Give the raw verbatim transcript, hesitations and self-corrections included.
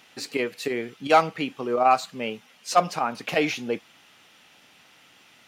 give to young people who ask me sometimes, occasionally,